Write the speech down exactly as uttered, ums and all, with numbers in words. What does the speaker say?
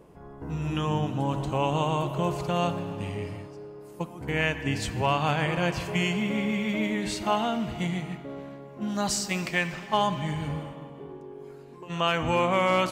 No more talk of darkness, forget these wide-eyed fears. I'm here, nothing can harm you. My words